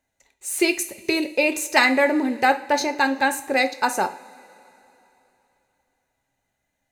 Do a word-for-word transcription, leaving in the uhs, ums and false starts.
Sixth till eighth standard म्हणटात तशें तांकां स्क्रॅच आसा.